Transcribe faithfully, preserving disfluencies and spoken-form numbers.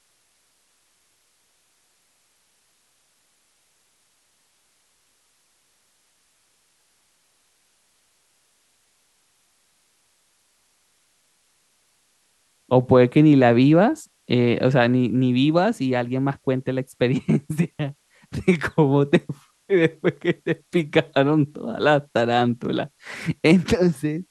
O puede que ni la vivas, eh, o sea, ni, ni vivas y alguien más cuente la experiencia de cómo te fue después que te picaron todas las tarántulas. Entonces,